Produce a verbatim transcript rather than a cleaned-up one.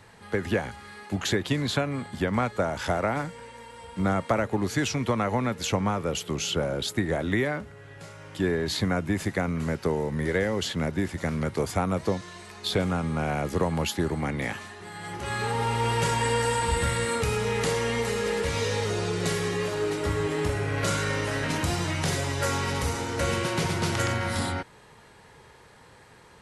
παιδιά που ξεκίνησαν γεμάτα χαρά να παρακολουθήσουν τον αγώνα της ομάδας τους στη Γαλλία και συναντήθηκαν με το μοιραίο, συναντήθηκαν με το θάνατο σε έναν δρόμο στη Ρουμανία.